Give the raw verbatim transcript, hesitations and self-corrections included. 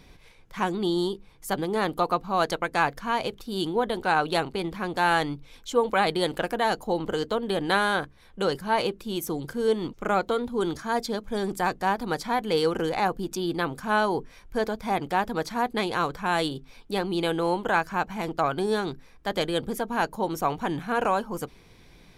ทั้งนี้สำนักงานกกพ.จะประกาศค่า เอฟ ที งวดดังกล่าวอย่างเป็นทางการช่วงปลายเดือนกรกฎาคมหรือต้นเดือนหน้าโดยค่า เอฟ ที สูงขึ้นเพราะต้นทุนค่าเชื้อเพลิงจากก๊าซธรรมชาติเหลวหรือ แอล พี จี นำเข้าเพื่อทดแทนก๊าซธรรมชาติในอ่าวไทยยังมีแนวโน้มราคาแพงต่อเนื่องตั้งแต่เดือนพฤษภาคมสองพันห้าร้อยหกสิบ